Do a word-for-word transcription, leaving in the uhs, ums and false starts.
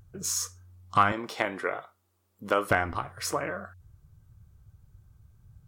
I'm Kendra, the Vampire Slayer.